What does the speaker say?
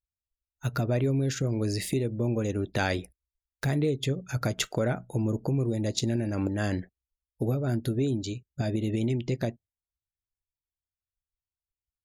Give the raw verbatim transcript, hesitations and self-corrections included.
akaba ari omweshongozi Zifire Bongole Lutaya kandi ekyo akakikora omu rukumi rwenda kinaana na munaana ubwo abantu bingi babire baine